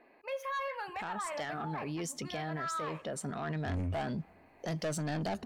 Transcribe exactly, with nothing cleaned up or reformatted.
passed down or used again or saved as an ornament, then it doesn't end up